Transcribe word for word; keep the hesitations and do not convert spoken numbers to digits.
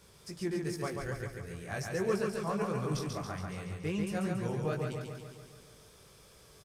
executed this fight perfectly, as there was a ton of emotion behind it. Bane telling Boba that he